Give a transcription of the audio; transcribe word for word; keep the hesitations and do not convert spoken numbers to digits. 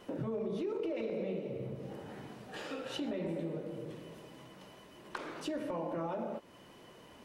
whom you gave me. She made me do it. It's your fault, God.